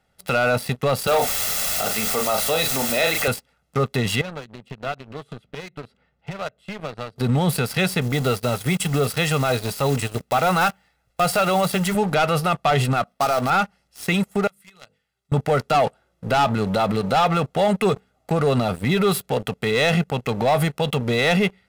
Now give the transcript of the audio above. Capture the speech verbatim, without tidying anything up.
mostrar a situação. As informações numéricas protegendo a identidade dos suspeitos relativas às denúncias recebidas nas vinte e duas regionais de saúde do Paraná passarão a ser divulgadas na página Paraná Sem Fura-Fila, no portal w w w ponto coronavírus ponto p r ponto gov ponto b r